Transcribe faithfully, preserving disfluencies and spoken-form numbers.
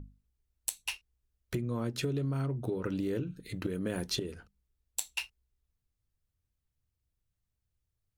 Pingo achole mar gor liel e dwe me achiel.